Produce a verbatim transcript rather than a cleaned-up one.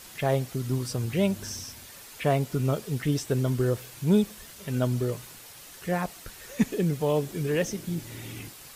trying to do some drinks, trying to not increase the number of meat and number of crap involved in the recipe.